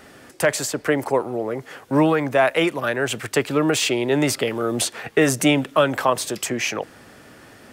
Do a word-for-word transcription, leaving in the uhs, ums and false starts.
Texas Supreme Court ruling, ruling that eight liners, a particular machine in these game rooms, is deemed unconstitutional.